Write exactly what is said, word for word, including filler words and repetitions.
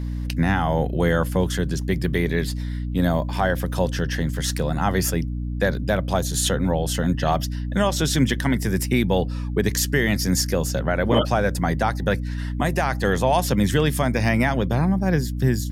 now where folks are this big debate is, you know, hire for culture, train for skill. And obviously that that applies to certain roles, certain jobs. And it also assumes you're coming to the table with experience and skill set, right? I wouldn't right. apply that to my doctor. But like, my doctor is awesome. He's really fun to hang out with, but I don't know about his his